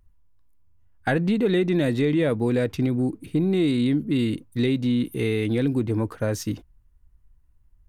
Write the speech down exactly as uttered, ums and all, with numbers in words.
ardiɗo leydi Najeriya Bola Tinubu hinne yimɓe leydi e ñalngu demokrasi